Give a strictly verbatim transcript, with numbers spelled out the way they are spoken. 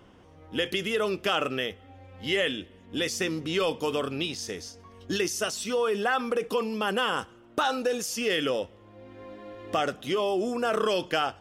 Le pidieron carne y él les envió codornices. Les sació el hambre con maná, pan del cielo. Partió una roca